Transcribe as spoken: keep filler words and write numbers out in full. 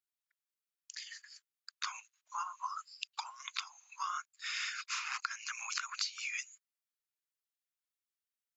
土瓜灣港島灣附近有冇幼稚園？